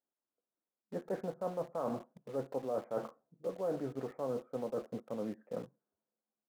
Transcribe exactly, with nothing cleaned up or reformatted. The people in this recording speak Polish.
Jesteśmy sam na sam, rzekł Podlasiak, do głębi wzruszony swym obecnym stanowiskiem.